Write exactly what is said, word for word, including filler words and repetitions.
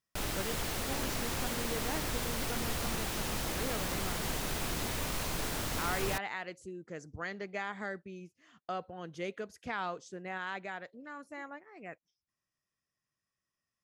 But if foolishness comes in your back, then you're gonna come with something real. I already got an attitude because Brenda got herpes up on Jacob's couch. So now I got it. You know what I'm saying? Like, I ain't got